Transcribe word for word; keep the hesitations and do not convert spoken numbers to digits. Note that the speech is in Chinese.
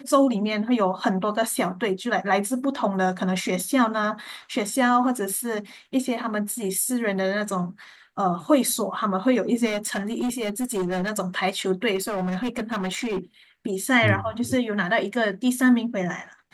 州里面会有很多个小队，就来来自不同的可能学校呢，学校或者是一些他们自己私人的那种呃会所，他们会有一些成立一些自己的那种排球队，所以我们会跟他们去比赛，然后就是有拿到一个第三名回来了。